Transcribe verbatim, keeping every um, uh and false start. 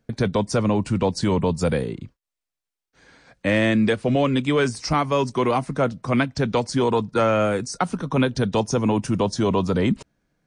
seven oh two dot co dot za. And for more Nikiwe's travels, go to africa connected dot co. Uh, it's africa connected dot seven oh two dot co dot za.